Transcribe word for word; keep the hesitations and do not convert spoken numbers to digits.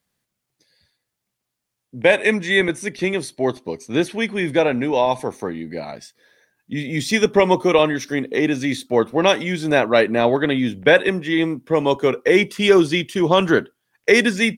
BetMGM, it's the king of sportsbooks. This week, we've got a new offer for you guys. You, you see the promo code on your screen, A to Z Sports. We're not using that right now. We're going to use BetMGM promo code A T O Z two hundred. A to Z